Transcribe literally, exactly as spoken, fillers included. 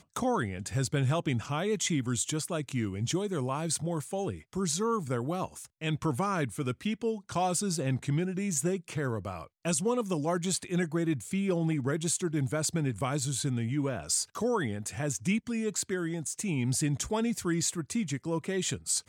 Corient has been helping high achievers just like you enjoy their lives more fully, preserve their wealth, and provide for the people, causes, and communities they care about. As one of the largest integrated fee-only registered investment advisors in the U S, Corient has deeply experienced teams in twenty-three strategic locations.